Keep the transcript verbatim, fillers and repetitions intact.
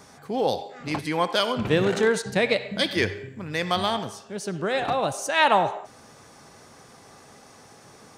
Cool. Neebs, do you want that one? Villagers, take it. Thank you. I'm gonna name my llamas. There's some bread. Oh, a saddle.